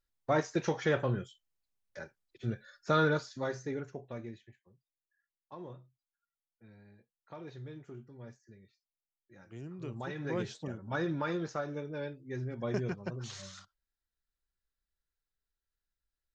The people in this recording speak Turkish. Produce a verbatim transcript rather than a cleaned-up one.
Vice'de çok şey yapamıyorsun. Yani şimdi San Andreas Vice'e göre çok daha gelişmiş bir oyun. Ama e, kardeşim benim çocukluğum Vice City'de geçti. Yani benim de Miami'de geçti yani. Miami, Miami sahillerinde ben gezmeye bayılıyorum anladın mı?